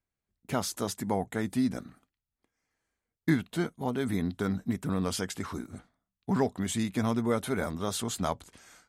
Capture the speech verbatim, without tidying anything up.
Kastas tillbaka i tiden. Ute var det vintern nittonhundrasextiosju och rockmusiken hade börjat förändras så snabbt